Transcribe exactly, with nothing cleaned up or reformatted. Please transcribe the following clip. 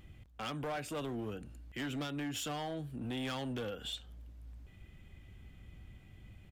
I'm Bryce Leatherwood. Here's my new song, Neon Dust.